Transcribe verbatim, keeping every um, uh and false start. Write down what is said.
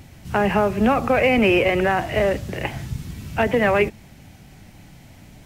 I have not got any in that, uh, I don't know, like